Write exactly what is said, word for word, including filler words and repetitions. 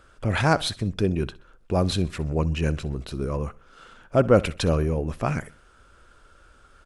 Perhaps, he continued, glancing from one gentleman to the other, I'd better tell you all the facts.